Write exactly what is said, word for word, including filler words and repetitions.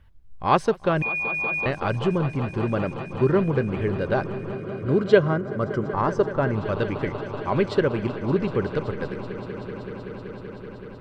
ஆசப் கானின் அர்ஜுமந்தின் திருமணம் குர்ரமுடன் நிகழ்ந்ததால் நூர்ஜஹான் மற்றும் ஆசப் கானின் பதவிகள் அமைச்சரவையில் உறுதிப்படுத்தப்பட்டது.